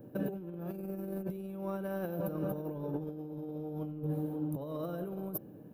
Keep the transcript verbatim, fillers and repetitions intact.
لكم عندي ولا تقربون. قالوا